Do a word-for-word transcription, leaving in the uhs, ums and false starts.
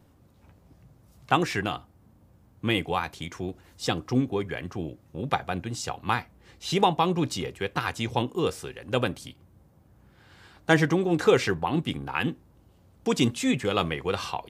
当时呢，美国啊提出向中国援助五百万吨小麦，希望帮助解决大饥荒饿死人的问题。但是中共特使王炳南不仅拒绝了美国的好